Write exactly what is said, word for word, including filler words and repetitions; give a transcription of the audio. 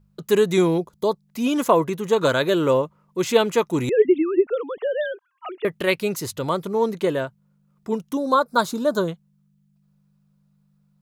पत्र दिवंक तो तीन फावटीं तुज्या घरा गेल्लो अशी आमच्या कुरियर डिलिव्हरी कर्मचाऱ्यान आमच्या ट्रॅकिंग सिस्टमांत नोंद केल्या, पूण तूं मात नाशिल्लें थंय.